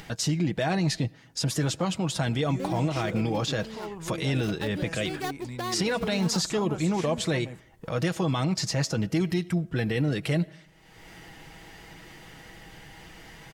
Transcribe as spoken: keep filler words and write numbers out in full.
artikel i Berlingske, som stiller spørgsmålstegn ved, om kongerækken nu også er et forældet øh, begreb. Senere på dagen, så skriver du endnu et opslag, og det har fået mange til tasterne. Det er jo det, du blandt andet kan.